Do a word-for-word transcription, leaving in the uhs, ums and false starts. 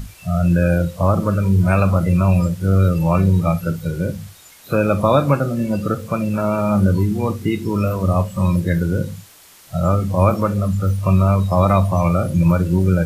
அந்த power button மேலே பார்த்தீங்கன்னா உங்களுக்கு வால்யூம் கான்செப்ட் இருக்குது. ஸோ இதில் பவர் பட்டனை நீங்கள் ப்ரெஸ் பண்ணிங்கன்னா அந்த விவோ டி டூவில் ஒரு ஆப்ஷன் ஒன்று கேட்டது. அதாவது பவர் பட்டனை ப்ரெஸ் பண்ணால் பவர் ஆஃப் ஆகலை, இந்த மாதிரி கூகுள்